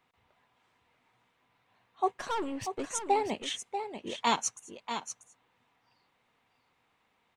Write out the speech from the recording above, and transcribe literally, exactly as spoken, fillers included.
How come you speak Spanish? Spanish? He asks. He asks.